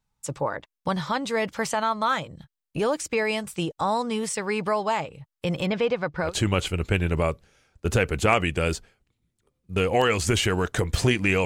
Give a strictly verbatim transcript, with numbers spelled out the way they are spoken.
support, one hundred percent online. You'll experience the all-new Cerebral Way, an innovative approach. Not too much of an opinion about the type of job he does. The Orioles this year were completely